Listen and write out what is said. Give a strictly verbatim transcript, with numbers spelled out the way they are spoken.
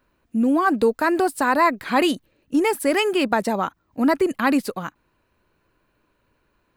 ᱱᱚᱶᱟ ᱫᱳᱠᱟᱱ ᱫᱚ ᱥᱟᱨᱟ ᱜᱷᱟᱹᱲᱤ ᱤᱱᱟᱹ ᱥᱮᱨᱮᱧ ᱜᱮᱭ ᱵᱟᱡᱟᱣᱟ ᱚᱱᱟᱛᱮᱧ ᱟᱹᱲᱤᱥᱚᱜᱼᱟ ᱾